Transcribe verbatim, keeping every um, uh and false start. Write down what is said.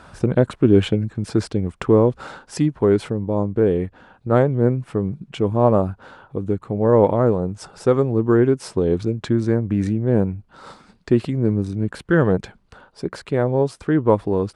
with an expedition consisting of twelve sepoys from Bombay, nine men from Johanna of the Comoro Islands, seven liberated slaves, and two Zambezi men, taking them as an experiment. Six camels, three buffaloes,